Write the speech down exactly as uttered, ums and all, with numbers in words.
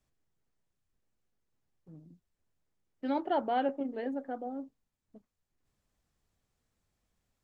Se não trabalha com inglês, acaba